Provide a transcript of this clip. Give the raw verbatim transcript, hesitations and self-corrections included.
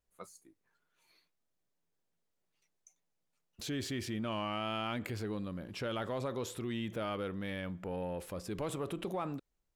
fastidio. Sì, sì, sì, no, anche secondo me. Cioè la cosa costruita per me è un po' fastidiosa. Poi soprattutto quando